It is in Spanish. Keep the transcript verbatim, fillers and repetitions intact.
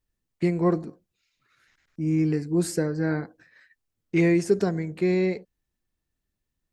bien gordo y les gusta, o sea, y he visto también que